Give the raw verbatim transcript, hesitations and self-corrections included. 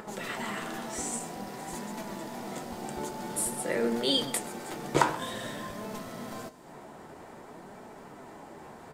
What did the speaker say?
Badass. It's so neat.